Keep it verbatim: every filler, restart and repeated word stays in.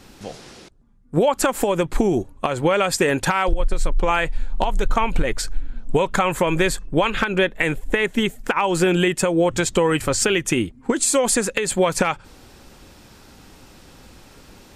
Water for the pool, as well as the entire water supply of the complex, will come from this one hundred thirty thousand litre water storage facility, which sources its water